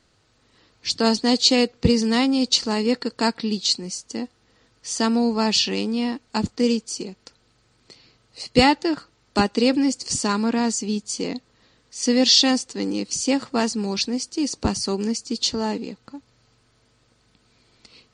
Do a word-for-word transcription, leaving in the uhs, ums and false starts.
что означает признание человека как личности, самоуважение, авторитет. В-пятых, потребность в саморазвитии, совершенствование всех возможностей и способностей человека.